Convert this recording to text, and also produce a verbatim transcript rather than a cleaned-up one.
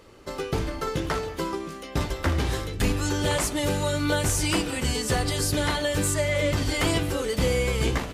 People ask me what my secret is, I just smile and say